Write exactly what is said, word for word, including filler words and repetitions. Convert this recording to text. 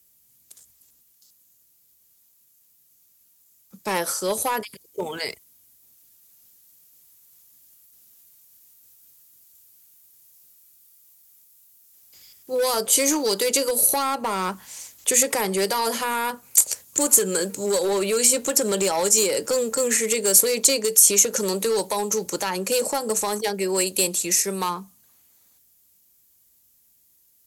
百合花的一个种类。我其实我对这个花吧，就是感觉到它不怎么，我我尤其不怎么了解，更更是这个，所以这个提示可能对我帮助不大。你可以换个方向给我一点提示吗？